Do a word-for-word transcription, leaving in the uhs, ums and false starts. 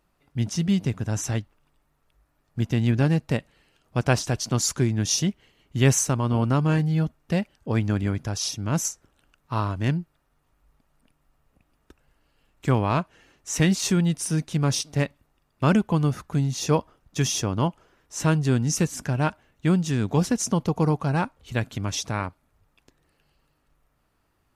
導いてください。御手に委ねて、私たちの救い主イエス様のお名前によってお祈りをいたします。アーメン。今日は先週に続きましてマルコの福音書じゅっ章のさんじゅうに節からよんじゅうご節のところから開きました。